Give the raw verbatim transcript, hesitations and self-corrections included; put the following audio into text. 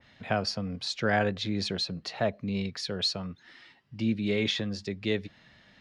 have some strategies or some techniques or some deviations to give